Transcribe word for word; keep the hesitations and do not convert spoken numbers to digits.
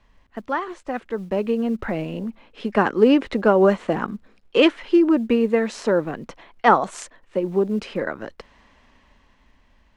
At last, after begging and praying, he got leave to go with them, if he would be their servant, else they wouldn't hear of it.